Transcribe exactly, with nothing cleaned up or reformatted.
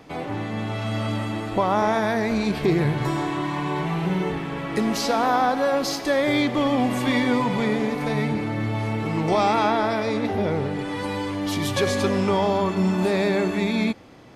Why here, inside a stable filled with hay? And why her? She's just an ordinary